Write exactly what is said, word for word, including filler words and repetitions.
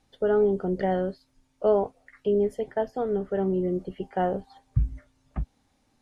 fueron encontrados, o, en ese caso, no fueron identificados.